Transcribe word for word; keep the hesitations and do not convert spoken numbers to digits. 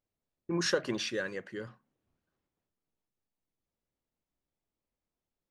Yumuşak inişi yani yapıyor.